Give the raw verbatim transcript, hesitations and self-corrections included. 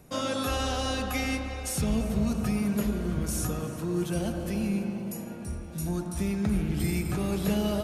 सबुदिन सबु राती मोती मिली गला।